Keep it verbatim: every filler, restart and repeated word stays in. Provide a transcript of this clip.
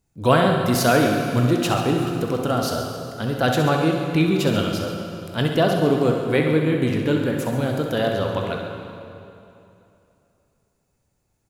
गोंयांत दिसाळीं म्हणजे छापील वृत्तपत्रां आसात आनी ताचे मागीर टीव्ही चॅनल आसात आनी त्याच बरोबर वेगवेगळे डिजिटल प्लॅटफॉर्मूय आतां तयार जावपाक लागल्यात.